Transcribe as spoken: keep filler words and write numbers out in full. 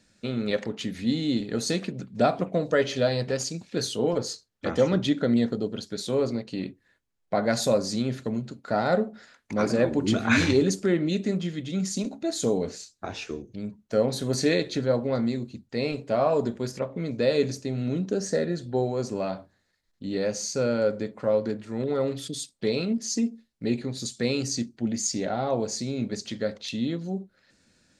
em Apple T V. Eu sei que dá para compartilhar em até cinco pessoas. É até uma Nossa, dica minha que eu dou para as pessoas, né? Que pagar sozinho fica muito caro, mas a Apple caramba. T V, eles permitem dividir em cinco pessoas. Achou. Então, se você tiver algum amigo que tem e tal, depois troca uma ideia, eles têm muitas séries boas lá. E essa The Crowded Room é um suspense, meio que um suspense policial, assim, investigativo.